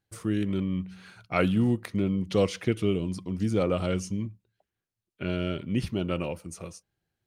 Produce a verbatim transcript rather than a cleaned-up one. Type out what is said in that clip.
Free, 'nen Ayuk, 'nen George Kittle und s und wie sie alle heißen, äh, nicht mehr in deiner Offense hast.